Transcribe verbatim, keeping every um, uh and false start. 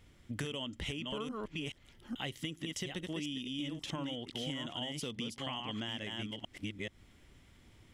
good on paper. I think that typically internal can also be problematic.